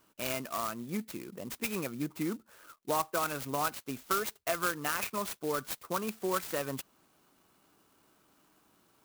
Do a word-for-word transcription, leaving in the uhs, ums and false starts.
and on YouTube. And speaking of YouTube, Locked On has launched the first ever National Sports twenty-four seven